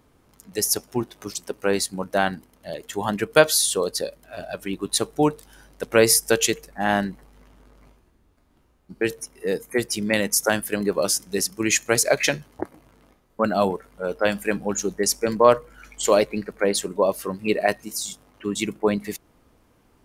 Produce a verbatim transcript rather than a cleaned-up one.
this support pushed the price more than uh, two hundred pips, so it's a, a very good support. The price touched it, and thirty minutes time frame give us this bullish price action. One hour uh, time frame also this pin bar, so I think the price will go up from here at least to zero point five